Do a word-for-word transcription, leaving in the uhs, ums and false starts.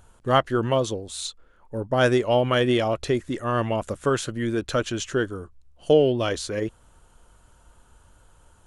Drop your muzzles, or by the Almighty I'll take the arm off the first of you that touches trigger. Hold, I say.